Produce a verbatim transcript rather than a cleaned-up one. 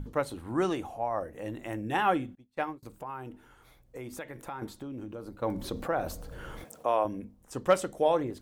The press is really hard, and, and now you'd be challenged to find a second-time student who doesn't come suppressed. Um, suppressor quality is